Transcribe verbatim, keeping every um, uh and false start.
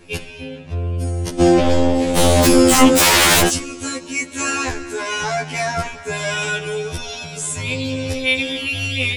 Cinta kita takkan terusi.